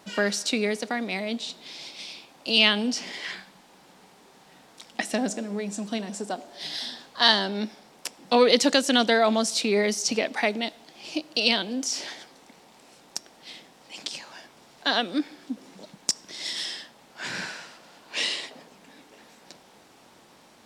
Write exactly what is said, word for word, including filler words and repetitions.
first two years of our marriage. And I said I was going to bring some Kleenexes up. Um, oh, it took us another almost two years to get pregnant. And thank you. Um,